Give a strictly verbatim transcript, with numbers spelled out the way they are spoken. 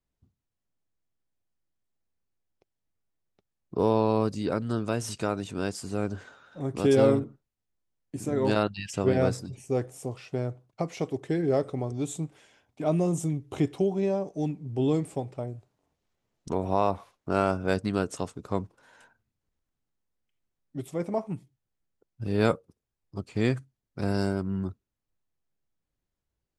Oh, die anderen weiß ich gar nicht, um ehrlich zu sein. Okay, ja, Warte. ich sage auch Ja, nee, sorry, weiß schwer. nicht. Ich sage es ist auch schwer. Kapstadt, okay, ja, kann man wissen. Die anderen sind Pretoria und Bloemfontein. Oha, ja, wäre ich niemals drauf gekommen. Willst du weitermachen? Ja, okay. Ähm,